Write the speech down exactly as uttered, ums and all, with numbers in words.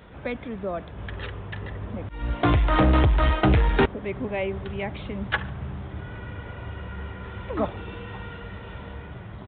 पेट resort. तो देखो guys reaction.